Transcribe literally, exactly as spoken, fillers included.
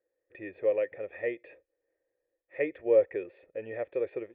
who are like kind of hate hate workers, and you have to like sort of